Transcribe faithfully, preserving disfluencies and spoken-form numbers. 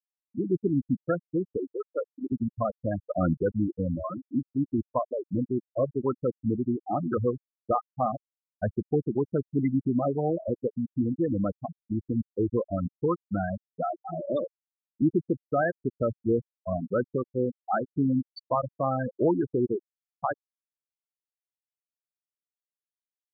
You're listening to Press Thursday WordPress Community Podcast on W M R. Each week we spotlight members of the WordPress community. I'm your host, Scott Kopp. I support the WordPress community through my role as W P Engine and my contributions over on sourcemag dot io. You can subscribe to Press This on Red Circle, iTunes, Spotify, or your favorite podcast.